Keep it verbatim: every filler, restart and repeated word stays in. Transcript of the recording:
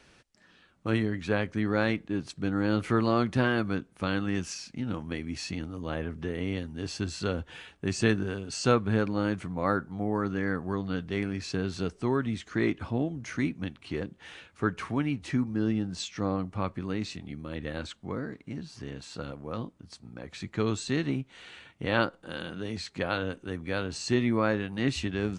Well, you're exactly right. It's been around for a long time, but finally it's, you know, maybe seeing the light of day. And this is, uh, they say the sub-headline from Art Moore there at WorldNet Daily says, authorities create home treatment kit for twenty-two million strong population. You might ask, where is this? Uh, well, it's Mexico City. Yeah, uh, they've got a, they've got a citywide initiative